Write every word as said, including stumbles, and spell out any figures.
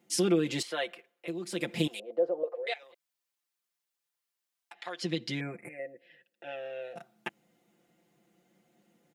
It's literally just like, it looks like a painting. It doesn't look real. Parts of it do, and uh,